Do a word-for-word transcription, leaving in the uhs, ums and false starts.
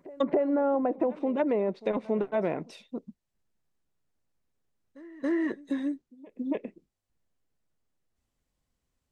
Não tem, não, mas tem um fundamento, tem um fundamento.